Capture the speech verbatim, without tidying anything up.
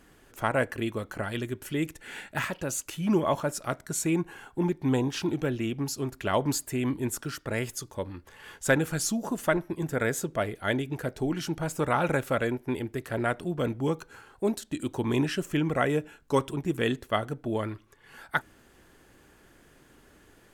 Pfarrer Gregor Kreile gepflegt. Er hat das Kino auch als Ort gesehen, um mit Menschen über Lebens- und Glaubensthemen ins Gespräch zu kommen. Seine Versuche fanden Interesse bei einigen katholischen Pastoralreferenten im Dekanat Obernburg und die ökumenische Filmreihe Gott und die Welt war geboren.